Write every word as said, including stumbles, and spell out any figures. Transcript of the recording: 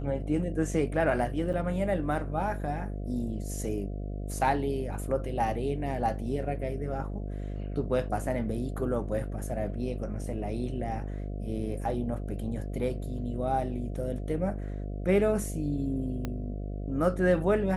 ¿me entiendes? Entonces, claro, a las diez de la mañana el mar baja y se sale a flote la arena, la tierra que hay debajo. Tú puedes pasar en vehículo, puedes pasar a pie, conocer la isla, eh, hay unos pequeños trekking igual y todo el tema, pero si no te devuelves